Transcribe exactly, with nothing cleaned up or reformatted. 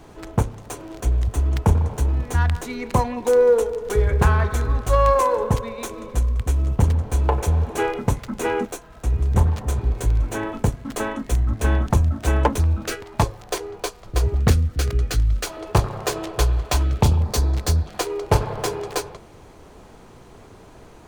Natty Bongo, where are you going?